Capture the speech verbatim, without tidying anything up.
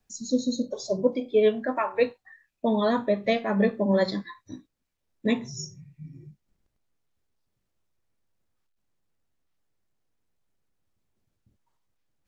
susu-susu tersebut dikirim ke pabrik pengolah P T Pabrik Pengolah Jakarta. Next.